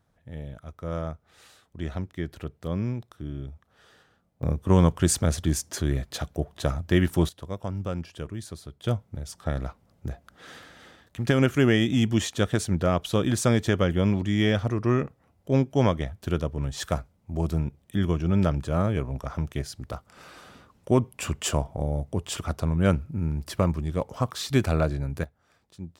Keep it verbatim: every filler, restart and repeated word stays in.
예, 아까 우리 함께 들었던 그 어, 그로운 업 크리스마스 리스트의 작곡자 데이비 포스터가 건반 주자로 있었었죠. 네, 스카일락. 네. 김태훈의 프리웨이 이 부 시작했습니다. 앞서 일상의 재발견, 우리의 하루를 꼼꼼하게 들여다보는 시간, 뭐든 읽어주는 남자 여러분과 함께했습니다. 꽃 좋죠. 어, 꽃을 갖다 놓으면 음, 집안 분위기가 확실히 달라지는데 진짜